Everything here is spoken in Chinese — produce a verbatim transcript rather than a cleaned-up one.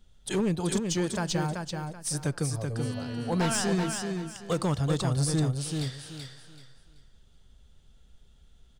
永远都我就觉得大家大家值得更好的未来。我每次我也跟我团队讲，就是